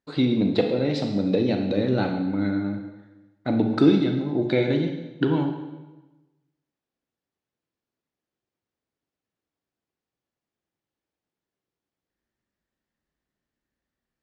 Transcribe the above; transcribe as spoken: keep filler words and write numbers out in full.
Khi mình chụp ở đấy xong mình để dành để làm à, album cưới vẫn ok đấy chứ, đúng không?